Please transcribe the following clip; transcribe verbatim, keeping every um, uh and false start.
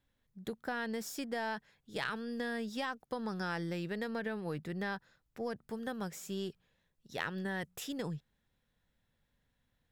ꯗꯨꯀꯥꯟ ꯑꯁꯤꯗ ꯌꯥꯝꯅ ꯌꯥꯛꯄ ꯃꯉꯥꯜ ꯂꯩꯕꯅ ꯃꯔꯝ ꯑꯣꯏꯗꯨꯅ ꯄꯣꯠ ꯄꯨꯝꯅꯃꯛꯁꯤ ꯌꯥꯝꯅ ꯊꯤꯅ ꯎꯏ꯫